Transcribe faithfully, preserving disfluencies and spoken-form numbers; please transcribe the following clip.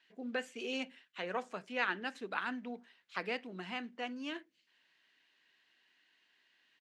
يكون بس إيه، هيرفّه فيها عن نَفْسه، يبقى عنده حاجات ومهام تانية